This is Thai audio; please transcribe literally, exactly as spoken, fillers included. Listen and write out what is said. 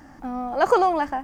อ๋อแล้วคุณลุงล่ะคะ